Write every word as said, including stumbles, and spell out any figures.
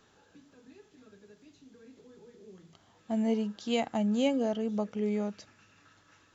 а на реке онега рыба клюет